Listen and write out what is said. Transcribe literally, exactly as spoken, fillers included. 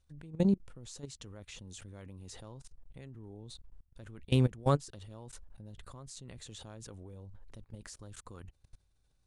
There would be many precise directions regarding his health and rules that would aim at once at health and that constant exercise of will that makes life good.